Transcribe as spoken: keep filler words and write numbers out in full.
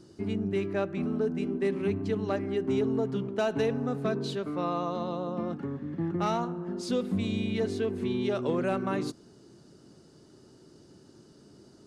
In capilla dinte orecchie l'aglia dirla tutta tempo faccia fa. Ah, Sofia, Sofia, oramai